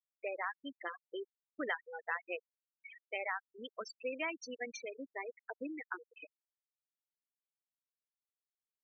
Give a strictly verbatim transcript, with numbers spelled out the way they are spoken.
तैराकी का एक खुला न्योता है। तैराकी ऑस्ट्रेलियाई जीवन शैली का एक अभिन्न अंग है।